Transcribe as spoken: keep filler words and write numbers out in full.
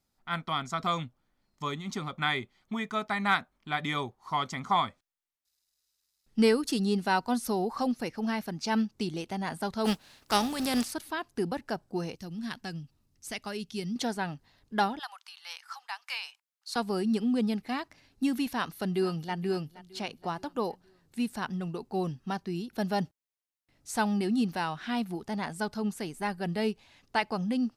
an toàn giao thông. Với những trường hợp này, nguy cơ tai nạn là điều khó tránh khỏi. Nếu chỉ nhìn vào con số không phẩy không hai phần trăm tỷ lệ tai nạn giao thông có nguyên nhân xuất phát từ bất cập của hệ thống hạ tầng, sẽ có ý kiến cho rằng đó là một tỷ lệ không đáng kể so với những nguyên nhân khác như vi phạm phần đường, làn đường, chạy quá tốc độ, vi phạm nồng độ cồn, ma túy, vân vân. Song nếu nhìn vào hai vụ tai nạn giao thông xảy ra gần đây tại Quảng Ninh